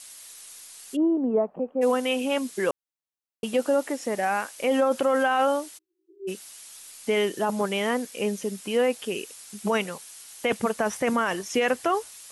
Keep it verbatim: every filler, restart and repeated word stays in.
Y mira que qué buen ejemplo. Y yo creo que será el otro lado de, de la moneda en, en sentido de que, bueno, te portaste mal, ¿cierto?